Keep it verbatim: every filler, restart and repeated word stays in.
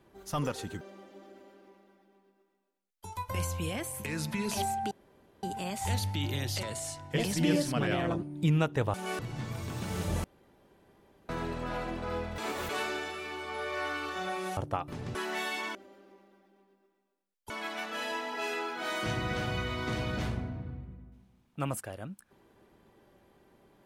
സന്ദർശിക്കുക. ഇന്നത്തെ വാർത്ത. നമസ്കാരം.